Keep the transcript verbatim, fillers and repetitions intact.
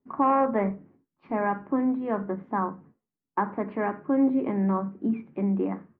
called the Cherrapunji of the South, after Cherrapunji in northeast India.